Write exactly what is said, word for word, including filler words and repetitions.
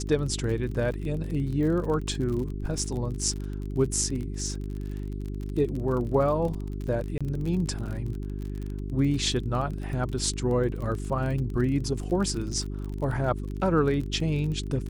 demonstrated that in a year or two pestilence would cease. It were well that in the meantime we should not have destroyed our fine breeds of horses, or have utterly changed the